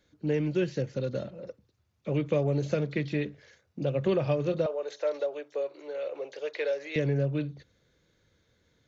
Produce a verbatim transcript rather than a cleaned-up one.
نایمدوی صاحب سره د هغوی په افغانستان کې چې دغه ټوله حوزه د افغانستان د هغوی په منطقه کې راځي، یعنې د هغوی